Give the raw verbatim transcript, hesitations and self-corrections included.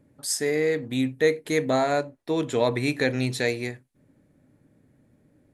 से बीटेक के बाद तो जॉब ही करनी चाहिए।